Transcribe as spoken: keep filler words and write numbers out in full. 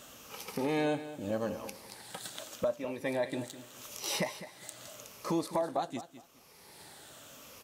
Yeah, you never know. It's about the only thing I can... Yeah. Coolest part about these...